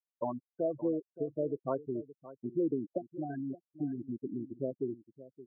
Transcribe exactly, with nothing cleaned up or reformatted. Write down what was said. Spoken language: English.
on several crossover titles, including Batman, Teenage Mutant Ninja Turtles,